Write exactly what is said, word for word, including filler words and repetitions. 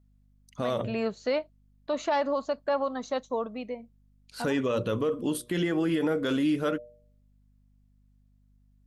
हाँ मेंटली उससे, तो शायद हो सकता है वो नशा छोड़ भी दे, है सही ना। बात है, पर उसके लिए वही है ना, गली हर